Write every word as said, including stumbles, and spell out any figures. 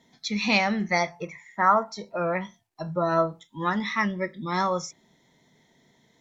to him that it fell to earth about one hundred miles